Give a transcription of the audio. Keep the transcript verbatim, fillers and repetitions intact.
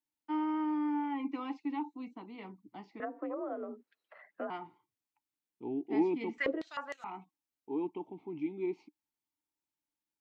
Ah, então acho que eu já fui, sabia? Acho que eu já fui um ano. Ah. Ou, ou acho eu que tô... eles sempre fazem lá. Ou eu tô confundindo esse